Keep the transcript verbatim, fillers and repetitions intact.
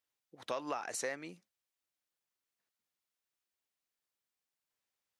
وطلع اسامي